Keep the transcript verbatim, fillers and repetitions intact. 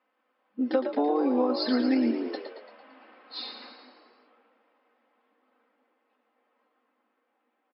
The boy was relieved.